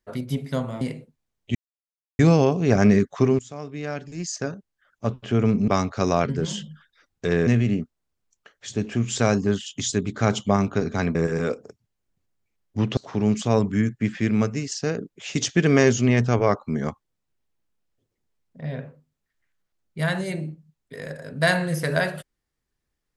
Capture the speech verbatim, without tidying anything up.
bir diploma. Bir- Yo, yani kurumsal bir yer değilse, atıyorum Hı hı. bankalardır, e, ne bileyim işte Turkcell'dir, işte birkaç banka, hani e, bu ta- kurumsal büyük bir firma değilse hiçbir mezuniyete bakmıyor. Evet. Yani e, ben mesela